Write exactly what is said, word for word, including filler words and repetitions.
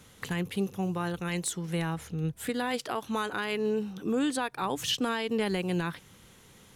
kleinen Ping-Pong-Ball reinzuwerfen. Vielleicht auch mal einen Müllsack aufschneiden, der Länge nach